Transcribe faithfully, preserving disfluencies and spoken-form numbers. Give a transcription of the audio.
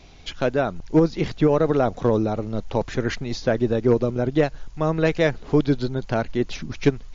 qadam o'z ixtiyori bilan qurollarini topshirishni istagidagi odamlarga mamlakat hududini tark etish uchun